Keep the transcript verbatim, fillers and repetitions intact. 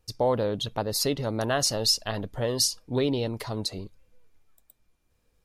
is bordered by the city of Manassas and Prince William County.